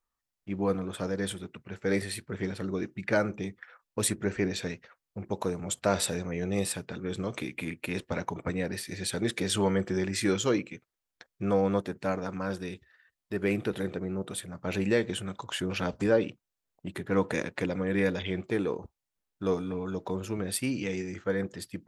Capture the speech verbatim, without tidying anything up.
Y bueno, los aderezos de tu preferencia, si prefieres algo de picante o si prefieres ahí un poco de mostaza, de mayonesa, tal vez, ¿no? Que, que, que es para acompañar ese, ese sándwich, que es sumamente delicioso y que no, no te tarda más de, de veinte o treinta minutos en la parrilla, que es una cocción rápida y, y que creo que, que la mayoría de la gente lo, lo, lo, lo consume así y hay diferentes tipos